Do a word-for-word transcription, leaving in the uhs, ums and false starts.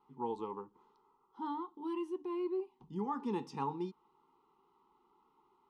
He rolls over. Huh? What is it, baby? You aren't gonna tell me?